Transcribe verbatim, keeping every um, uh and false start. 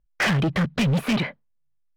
刈り取ってみせる。